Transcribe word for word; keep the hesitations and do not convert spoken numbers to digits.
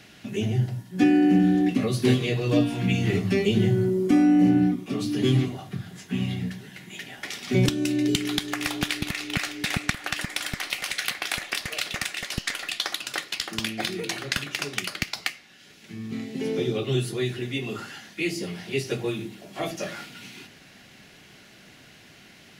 Меня просто не было в мире, меня просто не было в мире, меня. Спою одну из своих любимых песен. Есть такой автор